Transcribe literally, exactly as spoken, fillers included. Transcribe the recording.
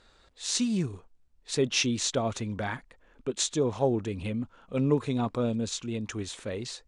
"See you," said she, starting back, but still holding him and looking up earnestly into his face.